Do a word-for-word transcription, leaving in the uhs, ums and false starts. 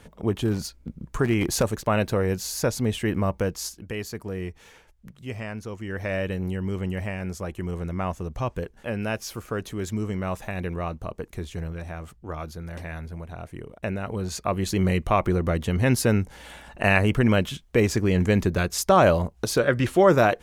which is pretty self-explanatory. It's Sesame Street Muppets, basically your hands over your head and you're moving your hands like you're moving the mouth of the puppet. And that's referred to as moving mouth, hand, and rod puppet because, you know, they have rods in their hands and what have you. And that was obviously made popular by Jim Henson. Uh, he pretty much basically invented that style. So before that,